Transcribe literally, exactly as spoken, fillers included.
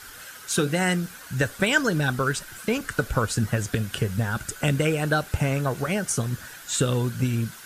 So then the family members think the person has been kidnapped, and they end up paying a ransom so the